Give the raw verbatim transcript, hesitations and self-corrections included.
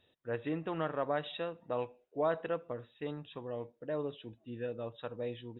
Presenta una rebaixa del quatre per cent sobre el preu de sortida dels serveis ordinaris.